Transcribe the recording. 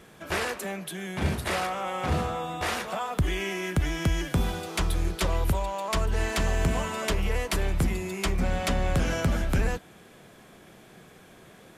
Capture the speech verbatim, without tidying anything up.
Vet inte utgång, habibi. Du tar farlig, gett en timme.